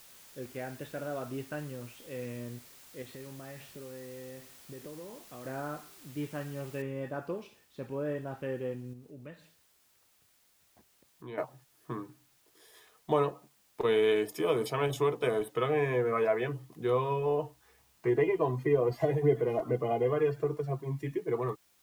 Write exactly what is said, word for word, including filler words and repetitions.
El que antes tardaba diez años en ser un maestro de, de todo, ahora diez años de datos se pueden hacer en un mes. Ya. Yeah. Hmm. Bueno, pues tío, deséame suerte, espero que me vaya bien. Yo te diré que confío, ¿sabes? Me, me pagaré varias tortas al principio, pero bueno.